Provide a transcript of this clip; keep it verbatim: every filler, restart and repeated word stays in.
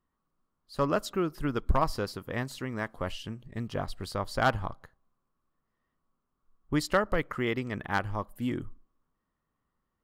So let's go through the process of answering that question in Jaspersoft's Ad Hoc. We start by creating an ad hoc view.